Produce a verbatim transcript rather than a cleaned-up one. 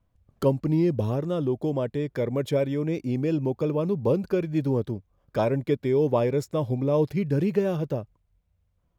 કંપનીએ બહારના લોકો માટે કર્મચારીઓને ઈમેલ મોકલવાનું બંધ કરી દીધું હતું કારણ કે તેઓ વાયરસના હુમલાઓથી ડરી ગયા હતા.